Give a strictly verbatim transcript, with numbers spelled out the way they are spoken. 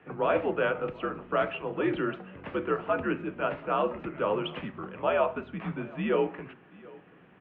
can rival that of certain fractional lasers, but they're hundreds if not thousands of dollars cheaper. In my office we do the Z O control.